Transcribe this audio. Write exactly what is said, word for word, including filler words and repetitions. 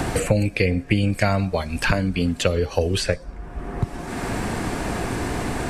風景邊間雲吞麵最好食